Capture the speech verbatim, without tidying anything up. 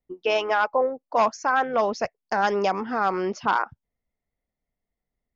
嘅亞公角山路食晏飲下午茶